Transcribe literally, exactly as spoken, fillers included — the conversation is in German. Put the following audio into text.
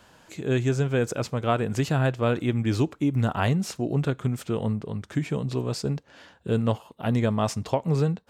Hier sind wir jetzt erstmal gerade in Sicherheit, weil eben die Subebene eins, wo Unterkünfte und, und Küche und sowas sind, noch einigermaßen trocken sind.